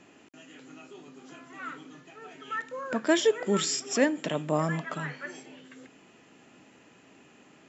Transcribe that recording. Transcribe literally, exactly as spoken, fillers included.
покажи курс центробанка